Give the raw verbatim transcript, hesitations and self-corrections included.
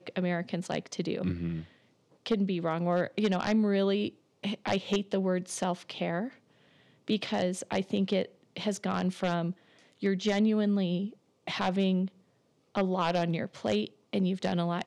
Americans like to do mm-hmm. can be wrong. Or, you know, I'm really, I hate the word self-care because I think it has gone from you're genuinely having a lot on your plate and you've done a lot